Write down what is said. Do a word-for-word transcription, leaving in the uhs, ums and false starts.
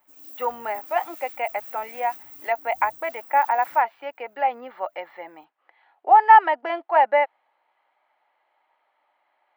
Dzome ƒe ŋkeke etɔ̃lia le ƒe akpe ɖeka alafa asieke blaenyi vɔ eve me. Wona megbeŋkɔe be